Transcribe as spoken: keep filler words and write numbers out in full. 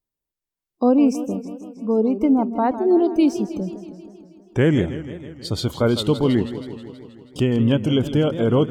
Ορίστε, μπορείτε να πάτε να ρωτήσετε. Τέλεια. Σας ευχαριστώ πολύ. Και μια τελευταία ερώτηση.